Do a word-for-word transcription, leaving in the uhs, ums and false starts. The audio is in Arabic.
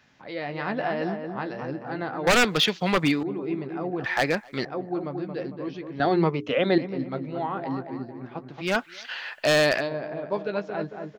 يعني على الأقل على الأقل أنا أولًا باشوف هُم بيقولوا إيه من أول حاجة، من أول ما بنبدأ الproject من أول ما بيتعمل المجموعة اللي ب اللي بنحط فيها، آآ آآ بافضل أسأل